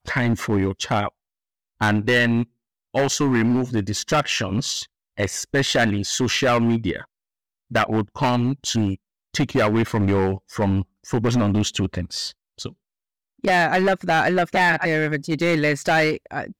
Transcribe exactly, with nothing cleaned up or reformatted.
time for your child. And then also remove the distractions, especially social media, that would come to take you away from your, from focusing on those two things. So. Yeah, I love that. I love that idea of a to-do list. I, uh,